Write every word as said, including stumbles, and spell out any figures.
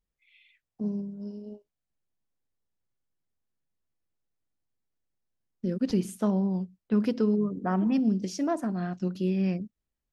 어, 여기도 있어. 여기도 난민 문제 심하잖아, 독일.